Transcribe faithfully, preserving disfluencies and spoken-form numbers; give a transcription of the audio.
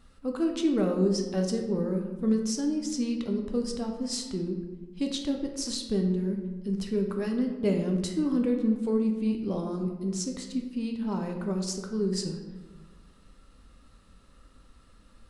Okochee rose, as it were, from its sunny seat on the post office stoop, hitched up its suspender, and threw a granite dam two hundred and forty feet long and sixty feet high across the Colusa.